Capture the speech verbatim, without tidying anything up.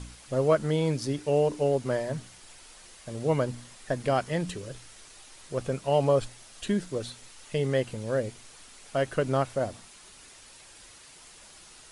by what means the old, old man and woman had got into it, with an almost toothless haymaking rake, I could not fathom.